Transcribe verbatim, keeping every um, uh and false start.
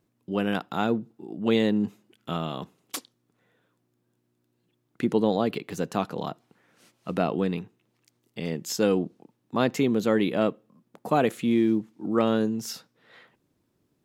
when I when uh, people don't like it because I talk a lot about winning. And so my team was already up quite a few runs